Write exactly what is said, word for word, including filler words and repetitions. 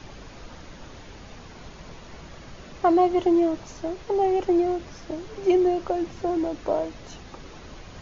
Она вернется, она вернется. Единое кольцо на пальчик.